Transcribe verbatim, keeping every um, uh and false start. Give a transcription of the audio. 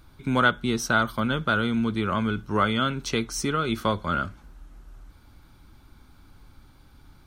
مربی سرخانه برای مدیر عامل برایان چکسی را ایفا کنم.